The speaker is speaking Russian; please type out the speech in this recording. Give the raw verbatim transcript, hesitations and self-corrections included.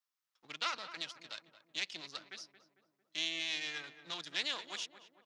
Он говорит: "Да, да, конечно, кидай". Я кинул запись, и на удивление очень